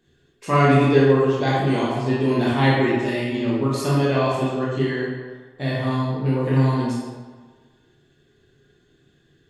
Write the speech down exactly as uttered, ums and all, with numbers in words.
trying to get their workers back in the office. They're doing the hybrid thing, you know, work some at the office, work here at home, I mean, work at home and